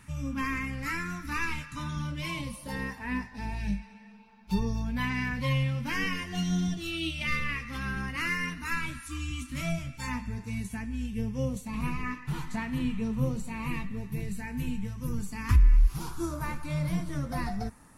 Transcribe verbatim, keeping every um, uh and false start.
O bailão vai começar. Dona deu valor e agora vai se estreitar. Porque essa amiga eu vou sarrar, essa amiga eu vou sarrar, porque essa amiga eu vou sarrar. Tu vai querer jogar.